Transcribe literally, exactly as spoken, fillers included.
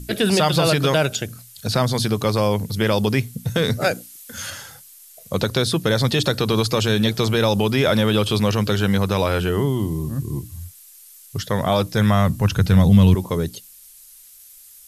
Sám som, si do... Sám som si dokázal, zbieral body. O, tak to je super. Ja som tiež takto dostal, že niekto zbieral body a nevedel, čo s nožom, takže mi ho dala. Ja, že uh, uh. Už tam, ale ten má, počkaj, ten má umelú rukoveď.